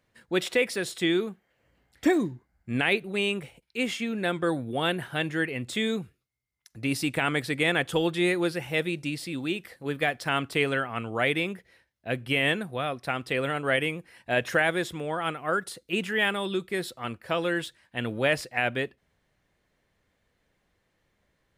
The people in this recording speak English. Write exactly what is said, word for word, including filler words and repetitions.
Which takes us to two. Nightwing issue number one hundred two. D C Comics again. I told you it was a heavy D C week. We've got Tom Taylor on writing. Again, well, Tom Taylor on writing. Uh, Travis Moore on art. Adriano Lucas on colors. And Wes Abbott